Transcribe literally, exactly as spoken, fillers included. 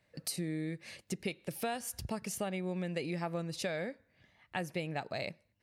to depict the first Pakistani woman that you have on the show as being that way.